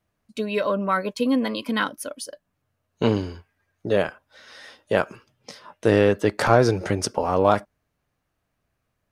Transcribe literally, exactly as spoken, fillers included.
do your own marketing, and then you can outsource it. Mm. Yeah, yeah. The the Kaizen principle, I like